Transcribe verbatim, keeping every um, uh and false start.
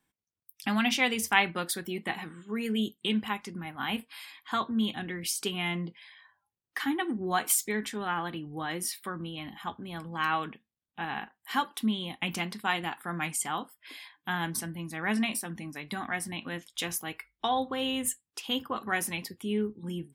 I want to share these five books with you that have really impacted my life, helped me understand kind of what spirituality was for me, and it helped me allowed, uh, helped me identify that for myself. Um, some things I resonate, some things I don't resonate with. Just like always, take what resonates with you, leave